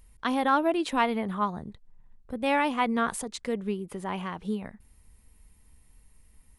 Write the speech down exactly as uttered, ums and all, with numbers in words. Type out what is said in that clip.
I had already tried it in Holland, but there I had not such good reeds as I have here.